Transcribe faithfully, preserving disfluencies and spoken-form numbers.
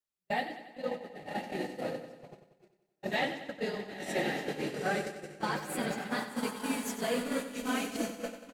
That is the bill that is voted. And that is the bill the Senator tried. Five Senator Hanson accused Labor of trying to